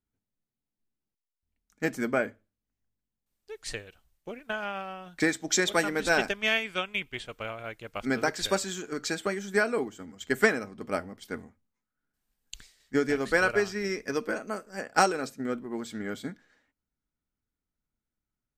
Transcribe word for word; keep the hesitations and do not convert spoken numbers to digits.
Έτσι δεν πάει? Δεν ξέρω. Μπορεί να... Ξέρεις που ξέσπαγε μετά. Βρίσκεται μια ειδονή πίσω και από αυτό. Μετά ξέσπαγε στους διαλόγους όμως. Και φαίνεται αυτό το πράγμα, πιστεύω. Διότι εδώ πέρα τώρα παίζει... Εδώ πέρα, να, άλλο ένα στιγμιότυπο που έχω σημειώσει.